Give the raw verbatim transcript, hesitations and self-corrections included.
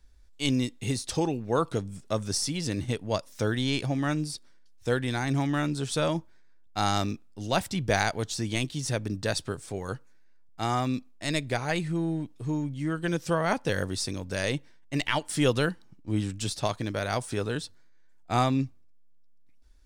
in his total work of, of the season, hit what, thirty-eight home runs, thirty-nine home runs or so. Um, lefty bat, which the Yankees have been desperate for. Um, and a guy who, who you're going to throw out there every single day. An outfielder. We were just talking about outfielders. Um,